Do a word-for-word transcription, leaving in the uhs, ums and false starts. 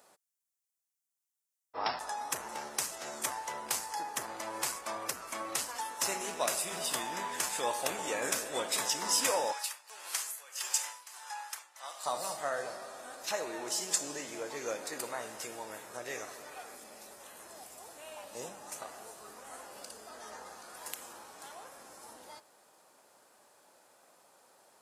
千里宝君群说红颜我知锦绣，喊画拍的。还有我新出的一个这个这个麦你听过没？你看这个，哎，操！